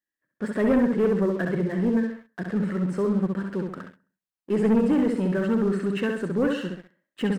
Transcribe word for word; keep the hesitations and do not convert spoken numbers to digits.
Постоянно требовал адреналина от информационного потока. И за неделю с ней должно было случаться больше, чем